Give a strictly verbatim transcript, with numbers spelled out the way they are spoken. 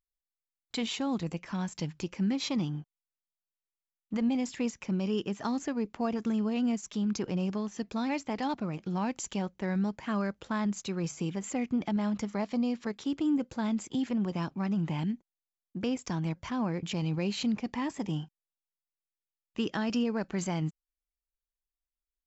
to shoulder the cost of decommissioning. The ministry's committee is also reportedly weighing a scheme to enable suppliers that operate large-scale thermal power plants to receive a certain amount of revenue for keeping the plants even without running them, based on their power generation capacity. The idea represents